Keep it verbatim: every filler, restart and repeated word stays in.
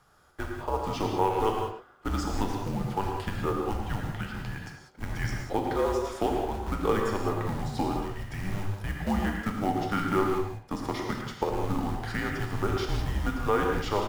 empathischer Partner, wenn es um das Wohl von Kindern und Jugendlichen geht. In diesem Podcast von und mit Alexander Klug sollen die Ideen, die Projekte vorgestellt werden. Das verspricht spannende und kreative Menschen, die mit Leidenschaft